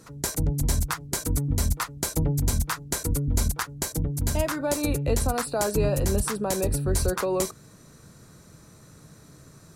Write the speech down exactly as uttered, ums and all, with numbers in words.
Hey everybody, it's Anastasia, and this is my mix for Circle Local.